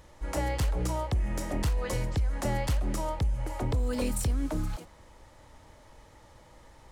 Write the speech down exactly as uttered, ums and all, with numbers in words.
Далеко, улетим далеко, улетим.